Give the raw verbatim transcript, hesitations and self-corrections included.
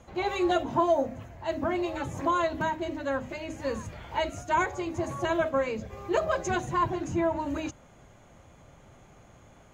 giving them hope and bringing a smile back into their faces and starting to celebrate. Look what just happened here when we